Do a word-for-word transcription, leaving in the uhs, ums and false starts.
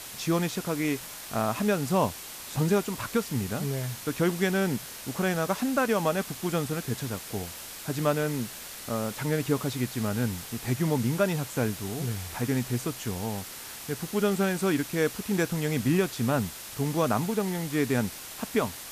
지원을 시작하기 아, 하면서 전세가 좀 바뀌었습니다. 네. 결국에는 우크라이나가 한 달여 만에 북부 전선을 되찾았고, 하지만은 어, 작년에 기억하시겠지만은 대규모 민간인 학살도 네. 발견이 됐었죠. 북부 전선에서 이렇게 푸틴 대통령이 밀렸지만 동부와 남부 점령지에 대한 합병,